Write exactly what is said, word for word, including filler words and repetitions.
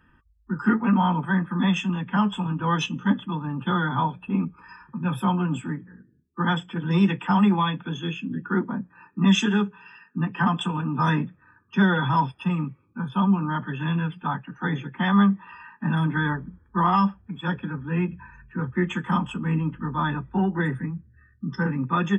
Recruitment model for information. The council endorsed and principal of the Interior Health team of Northumberland's request to lead a countywide physician recruitment initiative, and the council invite Interior Health team Northumberland representatives Doctor Fraser Cameron and Andrea Groff, executive lead, to a future council meeting to provide a full briefing, including budget